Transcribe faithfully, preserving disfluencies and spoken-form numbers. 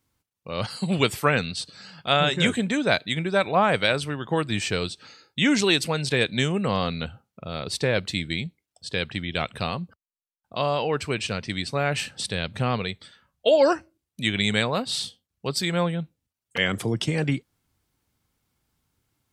uh, with friends, uh, okay. you can do that. You can do that live as we record these shows. Usually it's Wednesday at noon on uh, Stab T V, stab t v dot com, uh, or twitch dot t v slash stab comedy. Or you can email us. What's the email again? Fanful of Candy